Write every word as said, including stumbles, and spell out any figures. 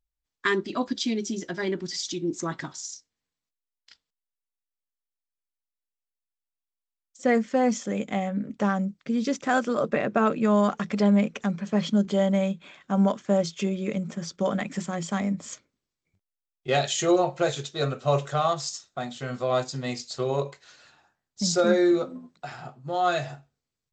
and the opportunities available to students like us. So firstly, um, Dan, could you just tell us a little bit about your academic and professional journey and what first drew you into sport and exercise science? Yeah, sure. Pleasure to be on the podcast. Thanks for inviting me to talk. Thank so you. my